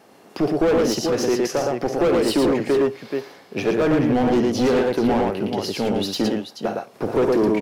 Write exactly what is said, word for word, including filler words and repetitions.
Pourquoi elle est si pressée que ça? Pourquoi elle est si occupée? Je ne vais pas lui demander directement avec une question du style bah, « Pourquoi tu es occupé ?»